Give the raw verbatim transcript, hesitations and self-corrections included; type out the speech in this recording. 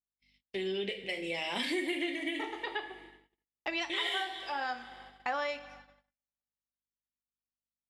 Food, then yeah. I mean, I like um, I like